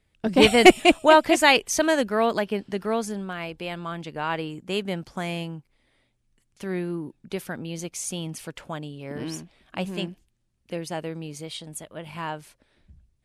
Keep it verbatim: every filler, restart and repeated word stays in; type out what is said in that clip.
Okay. Given, well, because I some of the girl like in, the girls in my band Mangiagati, they've been playing through different music scenes for twenty years. Mm. I mm-hmm. think there's other musicians that would have